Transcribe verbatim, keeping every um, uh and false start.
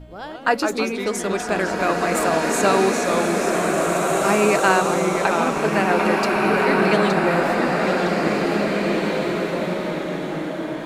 What? I just I made just me feel so much better about myself. So, so, so I, um, I want to put that out there too. If you're dealing with